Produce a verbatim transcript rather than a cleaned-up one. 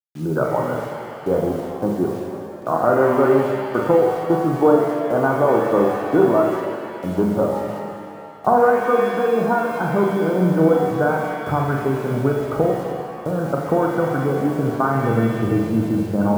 meet up on this. Yeah, dude. Thank you. Alright, everybody. For Colt, this is Blake, and as always, folks, good luck and good luck. Alright, folks, there you have it. I hope you enjoyed that conversation with Colt. And, of course, don't forget, you can find the link to his YouTube channel